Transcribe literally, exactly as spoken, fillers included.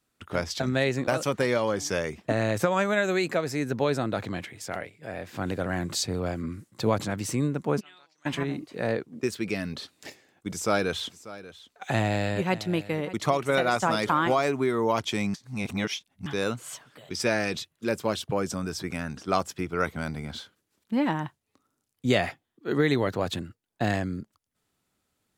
question. Amazing. That's well, what they always say. Uh, so my winner of the week, obviously, is the Boys On documentary. Sorry, I finally got around to um, to watching. Have you seen the Boys On documentary? Uh, this weekend. We decided. decided. Uh, you had to make a. We talked about it last night time. While we were watching Bill. Oh, so good. We said, let's watch the Boys On this weekend. Lots of people recommending it. Yeah. Yeah. Really worth watching. Um,